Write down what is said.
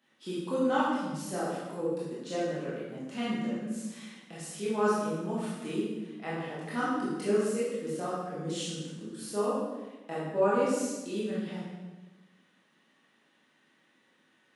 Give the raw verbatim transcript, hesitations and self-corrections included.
He could not himself go to the general in attendance, as he was a mufti and had come to Tilsit without permission to do so, and Boris even had